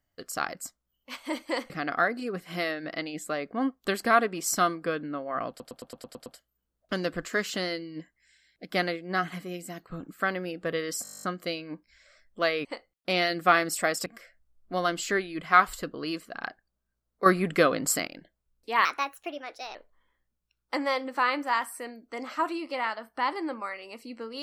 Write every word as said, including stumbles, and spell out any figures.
sides. Kind of argue with him, and he's like, well, there's got to be some good in the world. And the patrician, again, I do not have the exact quote in front of me, but it is something like, and Vimes tries to, well, I'm sure you'd have to believe that, or you'd go insane. Yeah, that's pretty much it. And then Vimes asks him, then how do you get out of bed in the morning if you believe